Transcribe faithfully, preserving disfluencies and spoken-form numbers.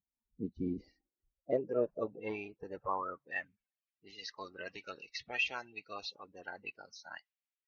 which is nth root of a to the power of m. This is called radical expression because of the radical sign.